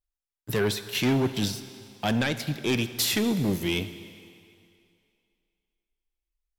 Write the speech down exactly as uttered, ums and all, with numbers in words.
There's Q, which is a nineteen eighty-two movie